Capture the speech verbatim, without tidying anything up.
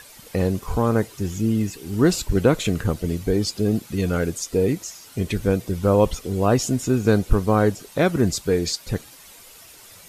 and chronic disease risk reduction company based in the United States. Intervent develops, licenses, and provides evidence-based tech